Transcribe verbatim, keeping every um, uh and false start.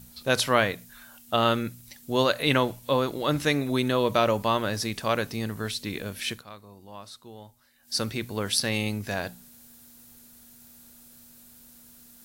That's right. Um, well, you know, one thing we know about Obama is he taught at the University of Chicago Law School. Some people are saying that